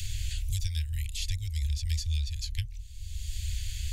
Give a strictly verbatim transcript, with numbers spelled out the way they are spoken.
within that range. Stick with me, guys. It makes a lot of sense, okay?